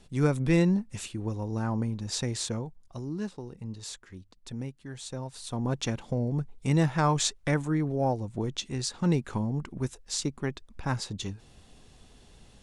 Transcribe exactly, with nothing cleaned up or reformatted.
You have been, if you will allow me to say so, a little indiscreet to make yourself so much at home in a house every wall of which is honeycombed with secret passages.